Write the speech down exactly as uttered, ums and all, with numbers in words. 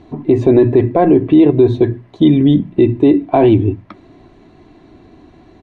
Et ce n'était pas le pire de ce qui lui était arrivé.